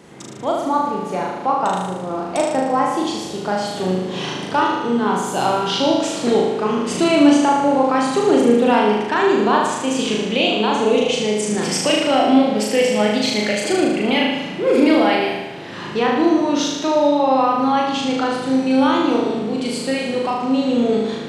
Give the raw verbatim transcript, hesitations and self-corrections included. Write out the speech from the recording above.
Вот смотрите, показываю. Это классический костюм. Ткань у нас шелк с хлопком. Стоимость такого костюма из натуральной ткани двадцать тысяч рублей у нас розничная цена. Сколько мог бы стоить аналогичный костюм, например, ну, в Милане? Я думаю, что аналогичный костюм в Милане он будет стоить, ну, как минимум